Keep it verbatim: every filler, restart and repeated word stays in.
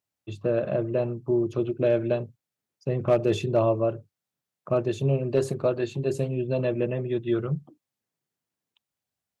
İşte evlen, bu çocukla evlen. Senin kardeşin daha var. Kardeşinin önündesin. Kardeşin de senin yüzünden evlenemiyor diyorum.